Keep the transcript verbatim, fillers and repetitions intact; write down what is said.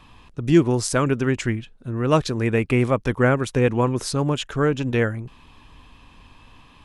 The bugles sounded the retreat, and reluctantly they gave up the ground which they had won with so much courage and daring.